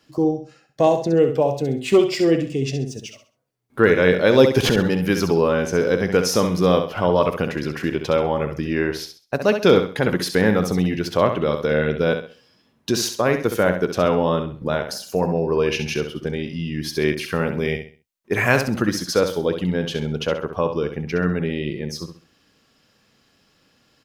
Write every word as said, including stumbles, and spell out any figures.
partner, partner in culture, education, et cetera. Great. I, I like the term invisibilize. I, I think that sums up how a lot of countries have treated Taiwan over the years. I'd like to kind of expand on something you just talked about there, that despite the fact that Taiwan lacks formal relationships with any E U states currently, it has been pretty successful, like you mentioned, in the Czech Republic, in Germany, in